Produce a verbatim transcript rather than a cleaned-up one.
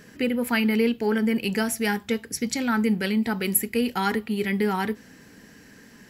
பிரிவு ஃபைனலில் போலந்தின் இகா ஸ்வியாடெக் சுவிட்சர்லாந்தின் பெலிண்டா பென்சிக்கை ஆறுக்கு இரண்டு ஆறு